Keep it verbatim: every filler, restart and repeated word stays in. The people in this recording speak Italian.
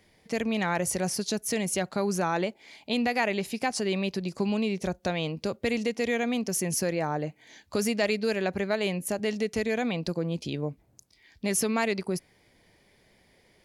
determinare se l'associazione sia causale e indagare l'efficacia dei metodi comuni di trattamento per il deterioramento sensoriale, così da ridurre la prevalenza del deterioramento cognitivo. Nel sommario di questo